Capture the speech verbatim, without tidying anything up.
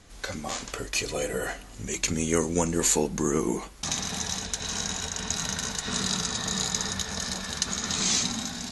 Come on, percolator, make me your wonderful brew.